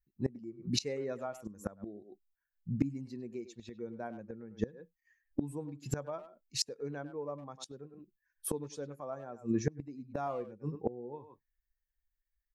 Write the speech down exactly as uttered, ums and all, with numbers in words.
ne bileyim bir şeye yazarsın mesela bu bilincini geçmişe göndermeden önce. Uzun bir kitaba işte önemli olan maçların sonuçlarını falan yazdın düşün. Bir de iddia oynadın. Oo.